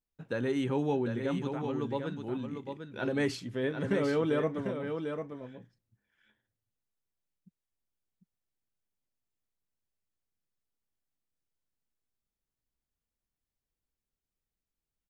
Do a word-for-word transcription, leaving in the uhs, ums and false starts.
تلاقي هو واللي جنبه اتعمل له بابل، بيقول انا ماشي فاهم، انا ماشي يقول لي يا رب ما يقول لي يا رب ما.